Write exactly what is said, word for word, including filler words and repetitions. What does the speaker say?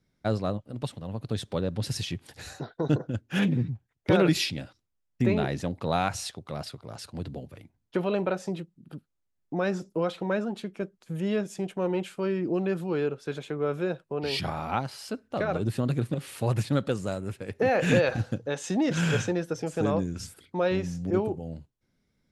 Caso lá, eu não posso contar, não vou contar spoiler, é bom você assistir. Põe na Cara, listinha. Tem tem. Nice, é um clássico, clássico, clássico. Muito bom, velho. Que eu vou lembrar assim de. Mas eu acho que o mais antigo que eu vi assim ultimamente foi O Nevoeiro. Você já chegou a ver? Ou nem? Já, você tá doido. Cara, O final daquele filme é foda, o filme é pesado, velho. é, é. É sinistro, é sinistro assim o final. Sinistro. Mas Muito eu, bom.